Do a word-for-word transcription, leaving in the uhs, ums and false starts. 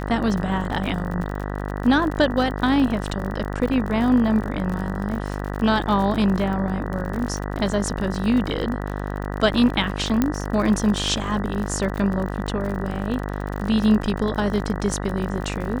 That was bad, I own. Not but what I have told a pretty round number in my life, not all in downright words, as I suppose you did, but in actions, or in some shabby circumlocutory way, leading people either to disbelieve the truth,